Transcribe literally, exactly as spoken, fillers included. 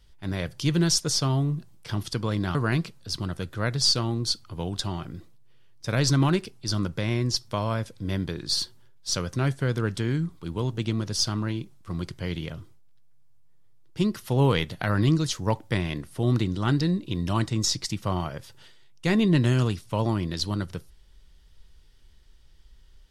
and they have given us the song Comfortably Numb, rank as one of the greatest songs of all time. Today's mnemonic is on the band's five members. So with no further ado, we will begin with a summary from Wikipedia. Pink Floyd are an English rock band formed in London in nineteen sixty-five, gaining an early following as one of the